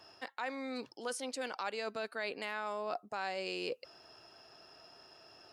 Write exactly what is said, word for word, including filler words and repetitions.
I'm listening to an audiobook right now by